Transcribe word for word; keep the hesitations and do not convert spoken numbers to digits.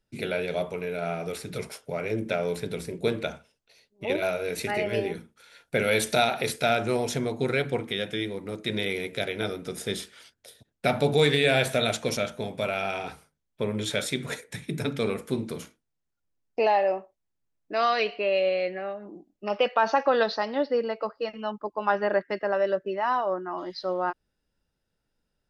y que la llegó a poner a doscientos cuarenta o doscientos cincuenta y Uf, era de siete y madre mía. medio. Pero esta, esta no se me ocurre porque ya te digo, no tiene carenado, entonces tampoco hoy día están las cosas como para ponerse así porque te quitan todos los puntos. Claro. No, y que no, ¿no te pasa con los años de irle cogiendo un poco más de respeto a la velocidad o no? Eso va.